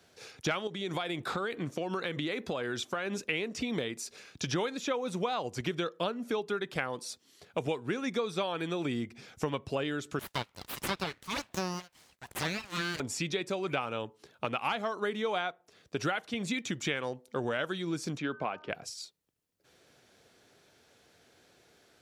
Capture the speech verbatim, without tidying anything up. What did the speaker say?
John will be inviting current and former N B A players, friends, and teammates to join the show as well to give their unfiltered accounts of what really goes on in the league from a player's perspective. And C J Toledano on the iHeartRadio app, the DraftKings YouTube channel, or wherever you listen to your podcasts.